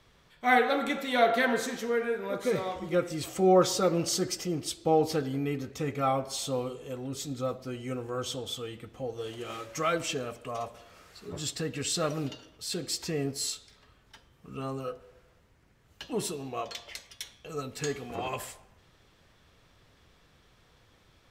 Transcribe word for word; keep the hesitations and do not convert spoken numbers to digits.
All right, let me get the uh, camera situated and let's... Okay. Uh, you got these four seven sixteenths bolts that you need to take out so it loosens up the universal so you can pull the uh, drive shaft off. So just take your seven sixteenths, put it down there, loosen them up, and then take them off.